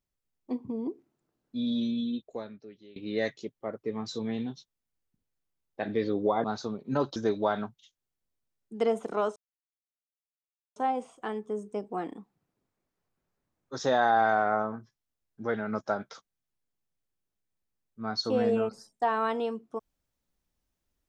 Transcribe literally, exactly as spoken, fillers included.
Ujú. Y cuando llegué a qué parte más o menos, tal vez Guano, más o menos, no, que es de Guano. Dressrosa es antes de Guano. O sea, bueno, no tanto, más o Que menos. estaban en